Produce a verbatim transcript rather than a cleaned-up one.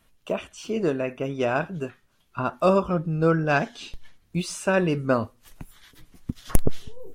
Quartier de la Gaillarde à Ornolac, Ussat-les-Bains